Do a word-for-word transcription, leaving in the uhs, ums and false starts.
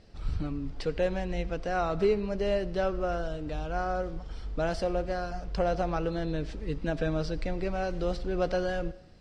छोटे में नहीं पता, अभी मुझे जब ग्यारह और बारह सालों का थोड़ा सा मालूम है, मैं इतना फेमस हूँ क्योंकि मेरा दोस्त भी बताता है